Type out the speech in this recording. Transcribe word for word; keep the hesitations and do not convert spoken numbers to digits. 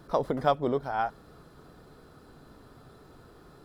ขอบคุณครับคุณลูกค้า